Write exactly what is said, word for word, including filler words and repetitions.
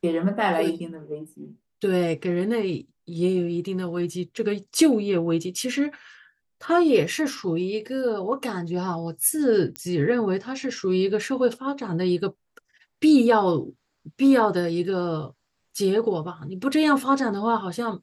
给人们带来一定的危机。对，给人类也有一定的危机。这个就业危机，其实它也是属于一个，我感觉哈、我自己认为它是属于一个社会发展的一个必要必要的一个结果吧。你不这样发展的话，好像